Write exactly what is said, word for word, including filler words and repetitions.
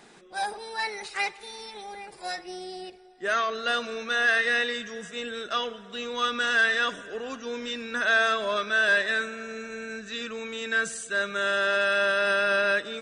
وهو الحكيم الخبير يعلم ما يلج في الأرض وما يخرج منها وما ينزل من السماء